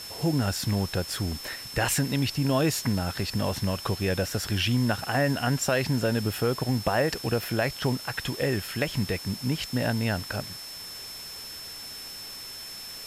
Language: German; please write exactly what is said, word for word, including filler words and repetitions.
Hungersnot dazu. Das sind nämlich die neuesten Nachrichten aus Nordkorea, dass das Regime nach allen Anzeichen seine Bevölkerung bald oder vielleicht schon aktuell flächendeckend nicht mehr ernähren kann.